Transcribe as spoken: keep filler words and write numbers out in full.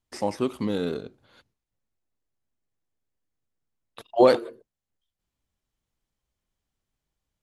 sans sucre, mais ouais,